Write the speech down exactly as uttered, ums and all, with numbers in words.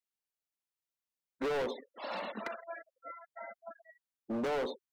Dios. Dos.